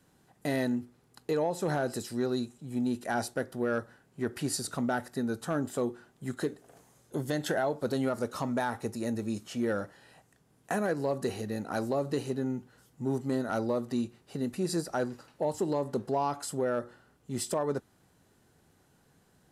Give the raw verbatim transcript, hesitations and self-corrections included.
And it also has this really unique aspect where your pieces come back at the end of the turn, so you could venture out, but then you have to come back at the end of each year. And I love the hidden. I love the hidden movement. I love the hidden pieces. I also love the blocks where you start with a